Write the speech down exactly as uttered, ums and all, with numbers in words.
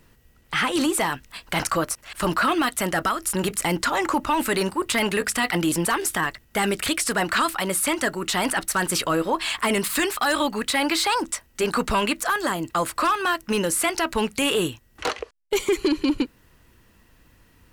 Hi Lisa, ganz kurz. Vom Kornmarktcenter Bautzen gibt's einen tollen Coupon für den Gutschein-Glückstag an diesem Samstag. Damit kriegst du beim Kauf eines Center-Gutscheins ab zwanzig Euro einen fünf Euro Gutschein geschenkt. Den Coupon gibt's online auf kornmarkt Bindestrich center Punkt de.